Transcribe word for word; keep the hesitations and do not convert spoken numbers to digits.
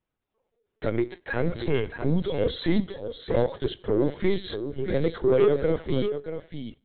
Damit Tanzen gut aussieht, braucht es Profis und eine Choreografie.